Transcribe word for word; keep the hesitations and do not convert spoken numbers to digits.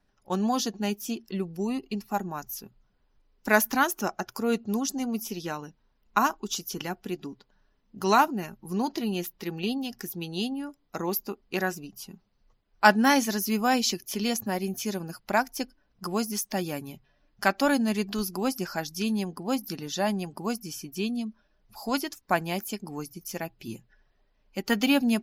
Он может найти любую информацию. Пространство откроет нужные материалы, а учителя придут. Главное – внутреннее стремление к изменению, росту и развитию. Одна из развивающих телесно-ориентированных практик – гвоздистояние, которое наряду с гвоздихождением, гвоздилежанием, гвоздисидением входит в понятие гвоздитерапия. Эта древняя